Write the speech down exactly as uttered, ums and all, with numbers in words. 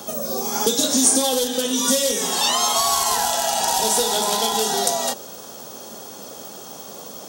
de toute l'histoire de l'humanité.